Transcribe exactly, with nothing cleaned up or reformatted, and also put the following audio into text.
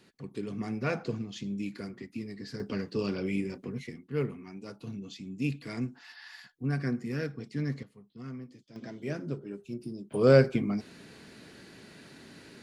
porque los mandatos nos indican que tiene que ser para toda la vida, por ejemplo. Los mandatos nos indican una cantidad de cuestiones que afortunadamente están cambiando, pero ¿quién tiene el poder? ¿Quién maneja